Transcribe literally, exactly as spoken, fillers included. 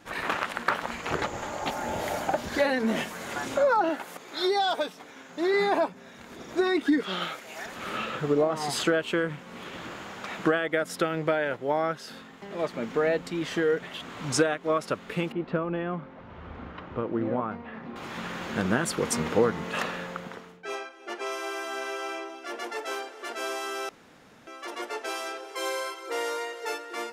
Get in there. Oh, yes! Yeah! Thank you! We lost a stretcher. Brad got stung by a wasp. I lost my Brad t-shirt. Zach lost a pinky toenail. But we won. And that's what's important.